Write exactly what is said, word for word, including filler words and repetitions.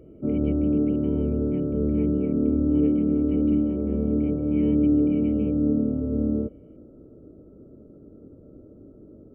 Kerja P D P R dan pengkanian tu harap jangan stres-stres sangat kan Sia, tengok dia kat Lin.